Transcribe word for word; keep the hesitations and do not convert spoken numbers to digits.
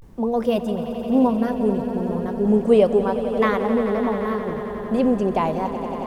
มึงโอเคจริงมึงมองหน้ากูนี่มึงมองหน้ากูมึงคุยกับกูมานานแล้วมึงไม่มองหน้ากูนี่มึงจริงใจใช่ไหม